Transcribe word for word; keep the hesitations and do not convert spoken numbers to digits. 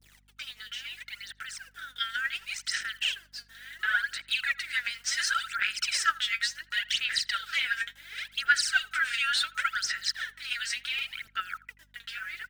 being achieved in his prison while learning his defensions, and eager to convince his over-hasty subjects that their chief still lived, he was so profuse of promises that he was again embarked and carried a